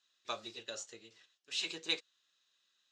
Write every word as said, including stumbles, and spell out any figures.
পাবলিকের কাছ থেকে। তো সেক্ষেত্রে